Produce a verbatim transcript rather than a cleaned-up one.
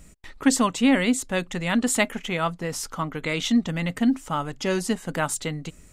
Chris Altieri spoke to the Undersecretary of this congregation, Dominican, Father Joseph Augustine